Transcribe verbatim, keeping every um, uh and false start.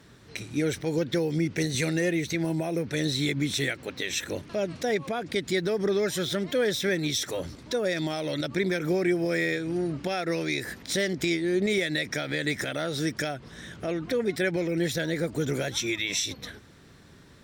Još pogotovo mi penzioneri što imamo malo penzije, bit će jako teško. Pa taj paket je dobro došao sam, to je sve nisko. To je malo, na primjer gorivo je u par ovih centi, nije neka velika razlika, ali to bi trebalo nešto nekako drugačije riješiti.